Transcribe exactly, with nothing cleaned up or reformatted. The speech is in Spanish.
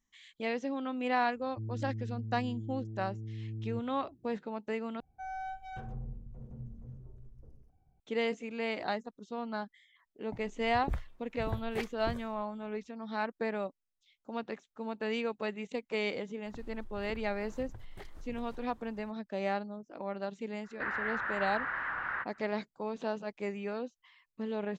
Y a veces uno mira algo, cosas que son tan injustas que uno, pues como te digo, uno quiere decirle a esa persona lo que sea porque a uno le hizo daño o a uno lo hizo enojar, pero como te, ex- como te digo, pues dice que el silencio tiene poder y a veces si nosotros aprendemos a callarnos, a guardar silencio y solo esperar a que las cosas, a que Dios pues lo